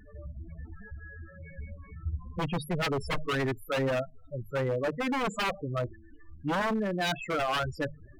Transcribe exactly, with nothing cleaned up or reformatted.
Interesting how they separated Freya and Freya. Like, they do this often. Like, Jon and Astra are on separate.